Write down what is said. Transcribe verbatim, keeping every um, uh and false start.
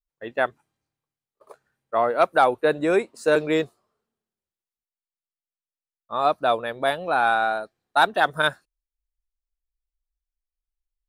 bảy trăm. Rồi ốp đầu trên dưới sơn riêng. Đó, ốp đầu này em bán là tám trăm ha.